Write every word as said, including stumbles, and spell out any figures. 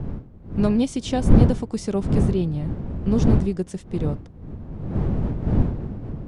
Но мне сейчас не до фокусировки зрения, нужно двигаться вперед.